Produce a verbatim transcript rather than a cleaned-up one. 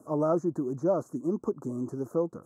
allows you to adjust the input gain to the filter.